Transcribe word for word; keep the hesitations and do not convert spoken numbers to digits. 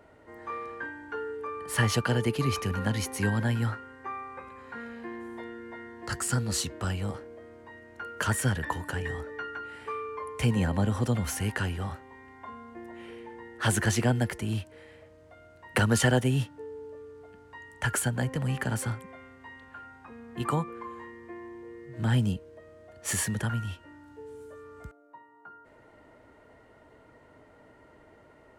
最初からできる人になる必要はないよ。たくさんの失敗を、数ある後悔を、手に余るほどの不正解を、恥ずかしがんなくていい、がむしゃらでいい、たくさん泣いてもいいからさ、行こう、前に進むために。